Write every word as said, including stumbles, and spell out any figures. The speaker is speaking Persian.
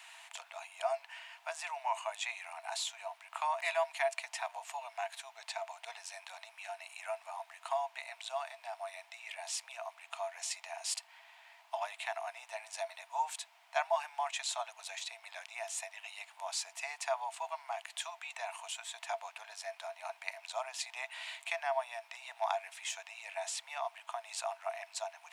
عبداللهیان وزیر امور خارجه ایران از سوی آمریکا اعلام کرد که توافق مکتوب تبادل زندانی میان ایران و آمریکا به امضای نمایندگی رسمی آمریکا رسیده است. آقای کنعانی در این زمینه گفت در ماه مارس سال گذشته میلادی از طریق یک واسطه توافق مکتوبی در خصوص تبادل زندانیان به امضا رسیده که نمایندگی معرفی شده رسمی آمریکا نیز آن را امضا نموده.